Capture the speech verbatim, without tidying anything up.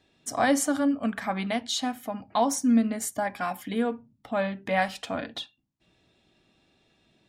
des Äußeren und Kabinettschef vom Außenminister Graf Leopold Berchtold.